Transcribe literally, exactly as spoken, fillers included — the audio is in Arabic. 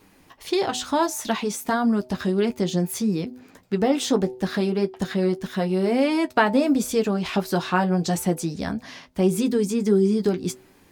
في أشخاص رح يستعملوا التخيلات الجنسية، ببلشوا بالتخيلات تخيلات تخيلات بعدين بيصيروا يحفظوا حالهم جسديا تيزيدوا يزيدوا يزيدوا